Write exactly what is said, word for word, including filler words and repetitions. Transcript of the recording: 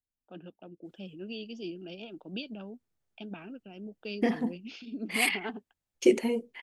Còn hợp đồng cụ thể nó ghi cái gì trong đấy em có biết đâu, em bán được là em ok rồi. Chị thấy